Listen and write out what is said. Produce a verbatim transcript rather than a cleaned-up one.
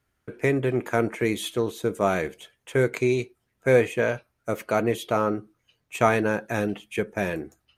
Dependent countries still survived: Turkey, Persia, Afghanistan, China and Japan.